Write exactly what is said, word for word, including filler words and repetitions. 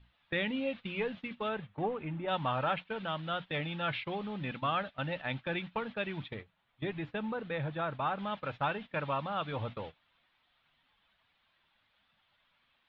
તેણીએ ટીએલસી પર go India Maharashtra નામના તેણીના શોનું નિર્માણ અને એન્કરિંગ પણ કર્યું છે, જે ડિસેમ્બર બે હજાર બારમાં પ્રસારિત કરવામાં આવ્યો હતો.